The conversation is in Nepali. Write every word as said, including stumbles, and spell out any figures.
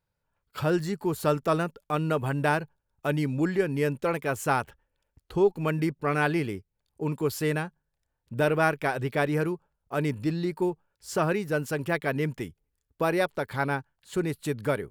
खल्जीको सल्तनत अन्नभण्डार अनि मूल्य नियन्त्रणका साथ थोक मन्डी प्रणालीले उनको सेना, दरबारका अधिकारीहरू अनि दिल्लीको सहरी जनसङ्ख्याका निम्ति पर्याप्त खाना सुनिश्चित गर्यो।